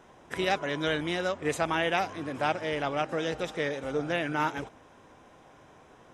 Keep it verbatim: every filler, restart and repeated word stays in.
Perdiendo el miedo y de esa manera intentar elaborar proyectos que redunden en una